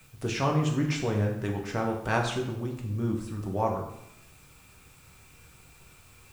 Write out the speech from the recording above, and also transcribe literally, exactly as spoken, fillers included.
If the Shawnees reach land, they will travel faster than we can move through the water.